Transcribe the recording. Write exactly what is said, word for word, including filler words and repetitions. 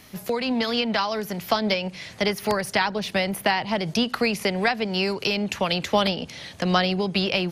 forty million dollars in funding that is for establishments that had a decrease in revenue in twenty twenty. The money will be a